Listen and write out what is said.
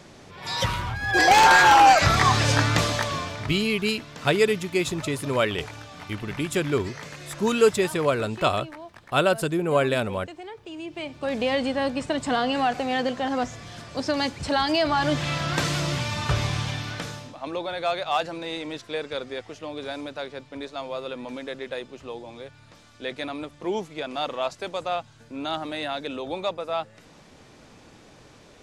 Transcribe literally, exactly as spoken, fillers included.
B Ed, higher education చేసిన వాళ్లే. ఇప్పుడు టీచర్లు స్కూల్లో చేసే వాళ్ళంతా అలా చదివిన వాళ్లే అన్నమాట. हम लोगों ने कहा कि आज हमने ये इमेज क्लियर कर दिया. कुछ लोगों के जहन में था कि शायद पिंडी इस्लामाबाद वाले मम्मी डैडी टाइप कुछ लोग होंगे, लेकिन हमने प्रूव किया ना रास्ते पता, ना हमें यहाँ के लोगों का पता.